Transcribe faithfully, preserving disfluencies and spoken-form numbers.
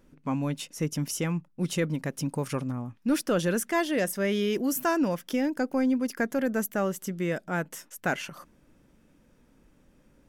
помочь с этим всем учебник от Тинькофф журнала. Ну что же, расскажи о своей установке какой-нибудь, которая досталась тебе от старших.